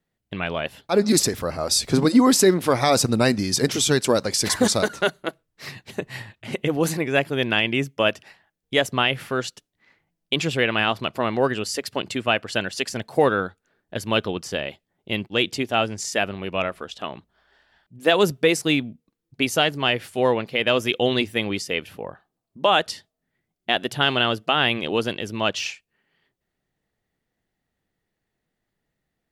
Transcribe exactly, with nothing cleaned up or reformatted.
in my life. How did you save for a house? Because when you were saving for a house in the nineties, interest rates were at like six percent. It wasn't exactly the nineties, but yes, my first interest rate on my house for my mortgage was six point two five percent or six and a quarter, as Michael would say. In late two thousand seven, we bought our first home. That was basically, besides my four oh one k, that was the only thing we saved for. But at the time when I was buying, it wasn't as much.